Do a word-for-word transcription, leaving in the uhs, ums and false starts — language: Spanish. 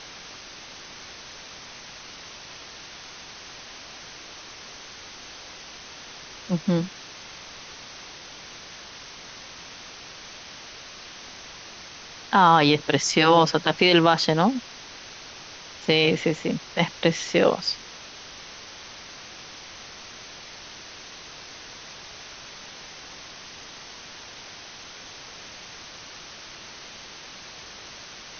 Ujú. Ay, es precioso, Tafí del Valle, ¿no? Sí, sí, sí, es precioso.